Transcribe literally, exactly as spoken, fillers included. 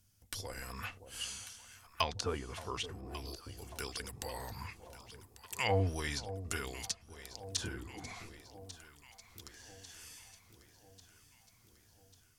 plan. I'll tell you the first rule of building a bomb. Always build two.